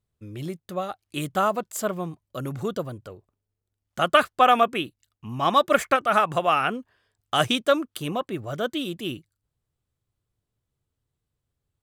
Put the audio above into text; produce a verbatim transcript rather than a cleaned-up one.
मिलित्वा एतावत् सर्वम् अनुभूतवन्तौ, ततः परमपि मम पृष्ठतः भवान् अहितं किमपि वदति इति।